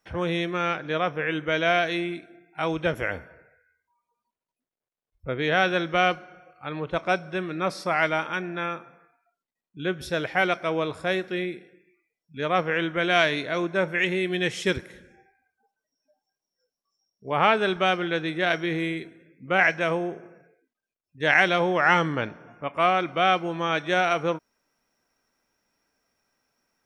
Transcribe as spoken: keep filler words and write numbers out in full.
نحوهما لرفع البلاء أو دفعه. ففي هذا الباب المتقدم نص على أن لبس الحلقة والخيط لرفع البلاء أو دفعه من الشرك، وهذا الباب الذي جاء به بعده جعله عاما، فقال: باب ما جاء في